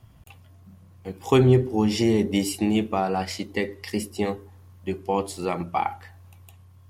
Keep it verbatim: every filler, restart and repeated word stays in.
Un premier projet est dessiné par l'architecte Christian de Portzamparc.